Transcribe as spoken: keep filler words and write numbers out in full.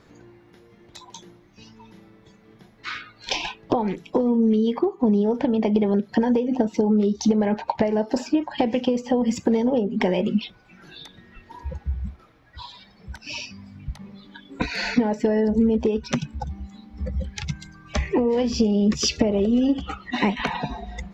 Bom, o Migo, o Nilo, também tá gravando pro canal dele, então se eu meio que demorar um pouco pra ir lá pro circo, é porque eu estou respondendo ele, galerinha. Nossa, eu aumentei aqui. Ô, gente, peraí. Ai.